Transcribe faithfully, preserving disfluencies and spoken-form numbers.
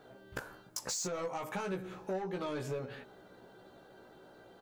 So I've kind of organised them